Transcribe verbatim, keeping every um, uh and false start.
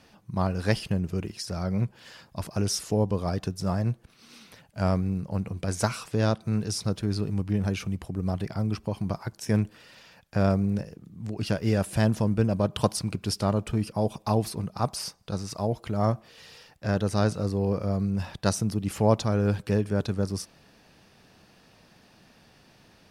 mal rechnen, würde ich sagen, auf alles vorbereitet sein. Ähm, und, und bei Sachwerten ist natürlich so, Immobilien hatte ich schon die Problematik angesprochen, bei Aktien, ähm, wo ich ja eher Fan von bin, aber trotzdem gibt es da natürlich auch Aufs und Abs, das ist auch klar. Äh, das heißt also, ähm, das sind so die Vorteile, Geldwerte versus